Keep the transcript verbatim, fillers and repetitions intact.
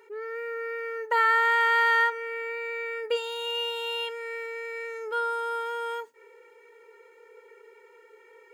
bam bim boo.